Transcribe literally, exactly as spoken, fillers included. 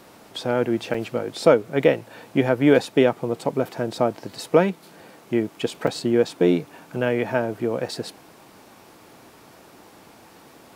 So how do we change modes? So again, you have U S B up on the top left hand side of the display. You just press the U S B and now you have your S S